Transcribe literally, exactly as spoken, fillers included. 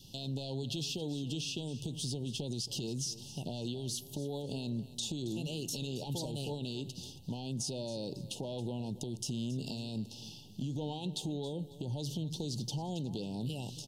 And uh, we're just show, we were just sharing pictures of each other's kids. Uh, yours four and two. And eight. And eight. I'm four sorry, and four and eight. Mine's uh, twelve going on thirteen. And you go on tour. Your husband plays guitar in the band. Yeah.